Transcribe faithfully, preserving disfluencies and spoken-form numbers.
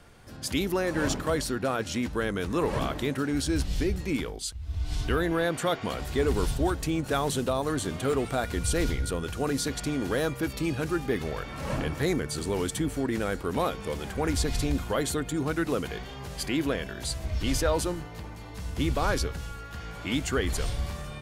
Steve Landers Chrysler Dodge Jeep Ram in Little Rock introduces big deals. During Ram Truck Month, get over fourteen thousand dollars in total package savings on the twenty sixteen Ram fifteen hundred Bighorn and payments as low as two hundred forty-nine dollars per month on the twenty sixteen Chrysler two hundred Limited. Steve Landers, he sells them, he buys them, he trades them.